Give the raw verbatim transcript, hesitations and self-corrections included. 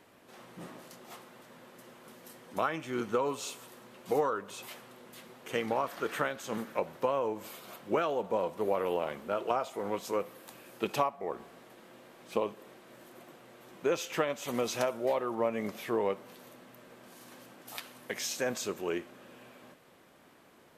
Mind you, those boards came off the transom above, well above the water line. That last one was the, the top board. So this transom has had water running through it extensively.